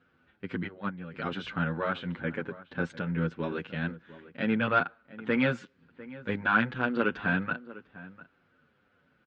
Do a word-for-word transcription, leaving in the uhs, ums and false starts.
It could be one, you know, like I was just trying to rush and kind of get the test done, do as well as I can. And you know that thing is, like nine times out of ten,